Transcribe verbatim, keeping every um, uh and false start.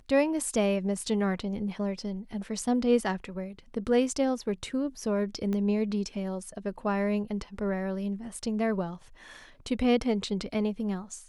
During the stay of Mister Norton in Hillerton, and for some days afterward, the Blaisdells were too absorbed in the mere details of acquiring and temporarily investing their wealth to pay attention to anything else,